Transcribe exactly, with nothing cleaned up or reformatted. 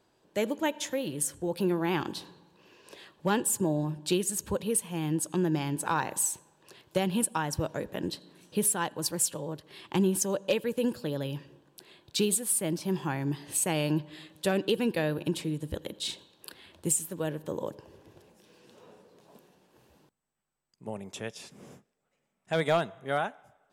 They looked like trees walking around. Once more, Jesus put his hands on the man's eyes. Then his eyes were opened, his sight was restored, and he saw everything clearly. Jesus sent him home, saying, "Don't even go into the village." This is the word of the Lord. Morning, church. How are we going? You all right?